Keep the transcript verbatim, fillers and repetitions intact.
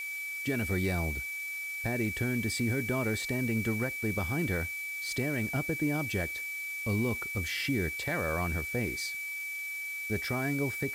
Jennifer yelled. Patty turned to see her daughter standing directly behind her, staring up at the object, a look of sheer terror on her face. The triangle fixed